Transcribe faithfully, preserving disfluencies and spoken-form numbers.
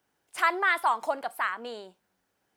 ฉันมาสองคนกับสามี